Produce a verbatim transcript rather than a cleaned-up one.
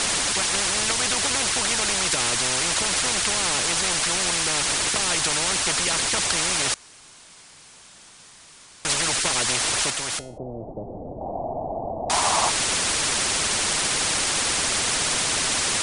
lo vedo come un pochino limitato in confronto a esempio un Python o anche P H P sviluppati sotto questo punto di vista.